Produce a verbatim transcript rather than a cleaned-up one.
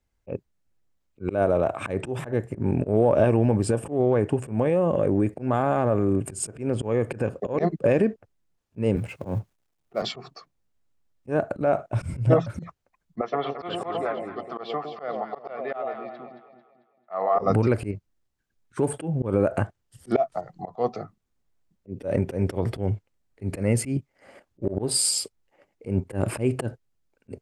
لا لا لا، هيتوه حاجة ك- وهو أهله هما بيسافروا وهو هيتوه في المية، ويكون معاه على ال... في السفينة صغير كده قارب النمر. قارب. نمر اه. لا شفته. لا لا لا. شفته، بس ما شفتوش فرجة، يعني كنت بشوف مقاطع ليه على اليوتيوب او على بقول التيك لك توك. ايه، شفته ولا لا؟ لا مقاطع. انت انت انت غلطان، انت ناسي. وبص، انت فايتك